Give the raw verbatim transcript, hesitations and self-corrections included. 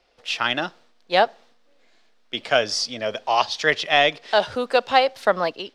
China. Yep. Because, you know, the ostrich egg. A hookah pipe from like eighteen